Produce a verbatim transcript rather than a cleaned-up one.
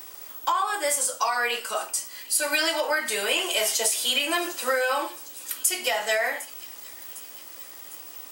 All of this is already cooked. So really what we're doing is just heating them through together